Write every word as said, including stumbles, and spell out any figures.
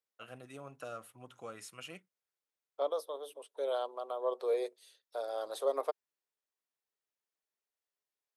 الأغاني دي وأنت في mood كويس ماشي؟ خلاص ما فيش مشكلة يا عم، أنا برضه إيه، آآ أنا شوية أنا ف